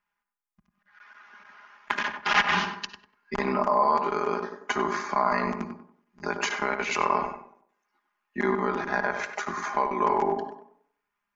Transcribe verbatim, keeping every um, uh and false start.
In order to find the treasure, you will have to follow